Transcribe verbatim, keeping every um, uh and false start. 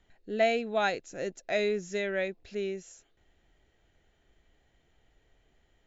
Lay white at oh zero, please.